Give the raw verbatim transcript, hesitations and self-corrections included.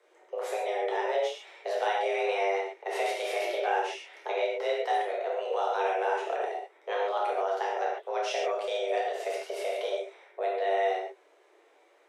Nothing near damage is by doing a, a fifty fifty bash. Like I did that with, well, not a bash, but an unblockable attack. Like once you go key, you get the fifty fifty with the